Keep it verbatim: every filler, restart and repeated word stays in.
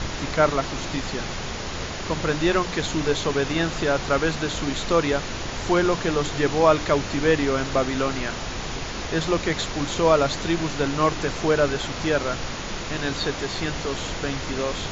practicar la justicia. Comprendieron que su desobediencia a través de su historia fue lo que los llevó al cautiverio en Babilonia. Es lo que expulsó a las tribus del norte fuera de su tierra en el setecientos veintidós.